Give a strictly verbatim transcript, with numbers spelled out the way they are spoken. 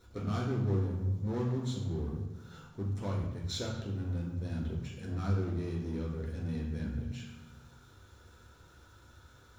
But neither William nor Luxembourg would fight except in an advantage, and neither gave the other any advantage.